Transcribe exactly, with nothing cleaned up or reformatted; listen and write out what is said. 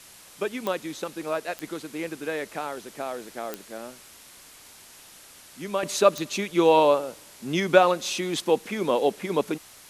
But you might do something like that because at the end of the day, a car is a car is a car is a car. You might substitute your New Balance shoes for Puma or Puma for